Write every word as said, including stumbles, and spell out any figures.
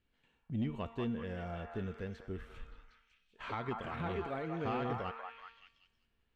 Min livret, den er, den er dansk bøf. Hakkedrenge. Hakkedrenge. Hakkedrenge.